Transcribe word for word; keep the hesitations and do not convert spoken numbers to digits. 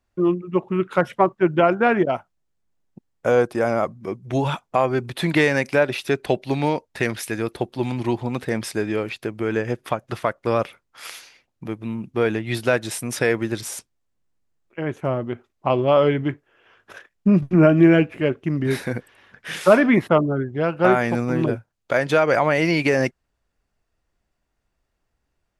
Sonunda dokuzu kaçmaktır derler ya. Evet yani bu abi bütün gelenekler işte toplumu temsil ediyor. Toplumun ruhunu temsil ediyor. İşte böyle hep farklı farklı var. Ve bunun böyle yüzlercesini sayabiliriz. Evet abi. Allah öyle bir Lan neler çıkar kim bilir. Garip insanlarız ya. Garip Aynen toplumlar. öyle. Bence abi ama en iyi gelenek